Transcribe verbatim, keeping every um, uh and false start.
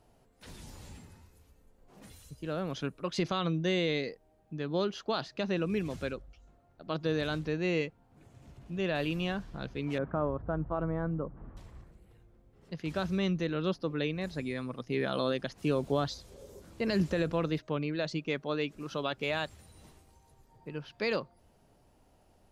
Aquí lo vemos, el proxy farm de, de Bolt Squash, que hace lo mismo, pero la parte delante de, de la línea. Al fin y al cabo están farmeando eficazmente los dos top laners. Aquí vemos, recibe algo de castigo Quas. Tiene el teleport disponible, así que puede incluso vaquear. Pero espero